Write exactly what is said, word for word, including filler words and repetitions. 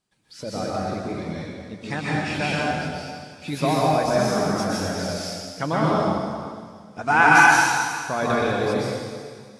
said I indignantly. It can't be Shadows. She's off by some. Come on. Avast! cried a voice.